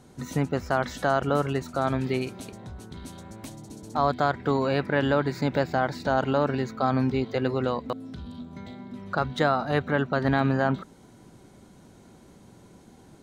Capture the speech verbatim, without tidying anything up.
Disney plus హాట్స్టార్లో release కానుంది. Avatar two ఏప్రిల్లో Disney plus హాట్స్టార్లో release కానుంది తెలుగులో. కబ్జా ఏప్రిల్ పదిన అమెజాన్